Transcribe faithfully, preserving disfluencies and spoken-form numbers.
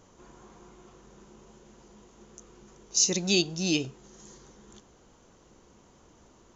сергей гей